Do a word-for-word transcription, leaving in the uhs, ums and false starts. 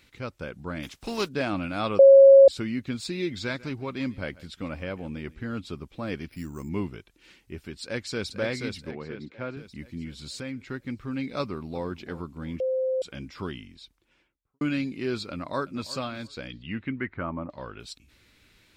cut that branch. Pull it down and out of the so you can see exactly what impact it's going to have on the appearance of the plant if you remove it. If it's excess baggage, go ahead and cut it. You can use the same trick in pruning other large evergreen and trees. Pruning is an art and a science, and you can become an artist.